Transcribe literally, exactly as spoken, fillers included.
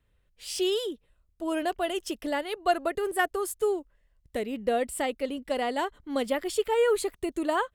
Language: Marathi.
शी! पूर्णपणे चिखलाने बरबटून जातोस तू. तरी डर्ट सायकलिंग करायला मजा कशी काय येऊ शकते तुला?